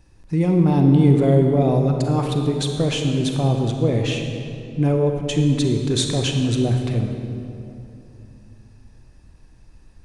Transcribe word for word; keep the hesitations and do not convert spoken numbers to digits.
The young man knew very well that after the expression of his father's wish, no opportunity of discussion was left him.